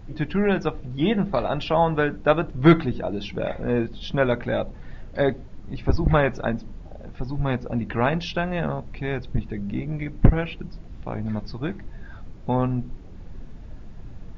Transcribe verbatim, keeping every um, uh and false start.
die Tutorials auf jeden Fall anschauen, weil da wird wirklich alles schwer, äh, schnell erklärt. Äh, ich versuche mal jetzt eins, versuche mal jetzt an die Grindstange. Okay, jetzt bin ich dagegen geprescht. Jetzt fahre ich nochmal zurück und